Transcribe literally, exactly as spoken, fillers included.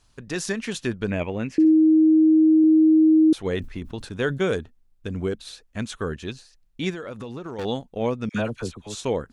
Disinterested benevolence persuade people to their good than whips and scourges, either of the literal or the metaphysical sort.